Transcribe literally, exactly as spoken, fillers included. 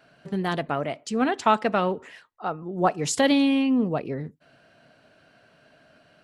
than that about it. Do you want to talk about um, what you're studying, what you're